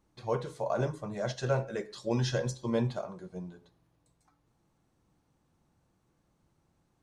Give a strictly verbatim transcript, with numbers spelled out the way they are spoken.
wird heute vor allem von Herstellern elektronischer Instrumente angewendet.